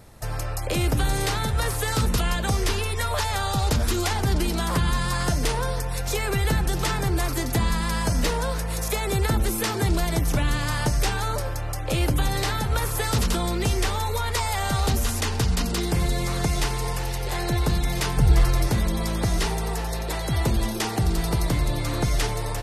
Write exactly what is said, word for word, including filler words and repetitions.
If I love myself, I don't need no help to ever be my high, girl. Cheering at the bottom, not to die, girl. Standing up for something when it's right, girl. If I love myself, don't need no one else.